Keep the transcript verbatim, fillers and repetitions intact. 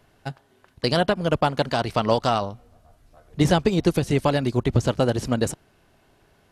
dengan tetap mengedepankan kearifan lokal. Di samping itu, festival yang diikuti peserta dari sembilan desa